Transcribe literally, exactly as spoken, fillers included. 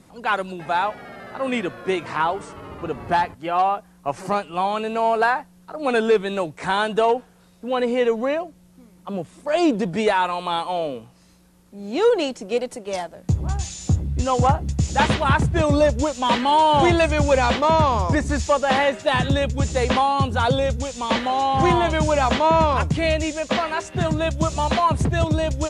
I don't gotta move out. I don't need a big house with a backyard, a front lawn and all that. I don't want to live in no condo. You want to hear the real? I'm afraid to be out on my own. You need to get it together. What? You know what? That's why I still live with my mom. We living with our mom. This is for the heads that live with their moms. I live with my mom. We living with our mom. I can't even front. I still live with my mom. Still live with